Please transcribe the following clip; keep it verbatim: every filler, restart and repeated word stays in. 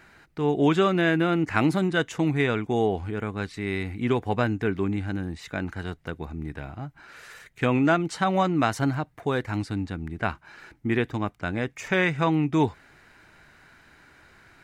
또 오전에는 당선자 총회 열고 여러 가지 일 호 법안들 논의하는 시간 가졌다고 합니다. 경남 창원 마산 하포의 당선자입니다. 미래통합당의 최형두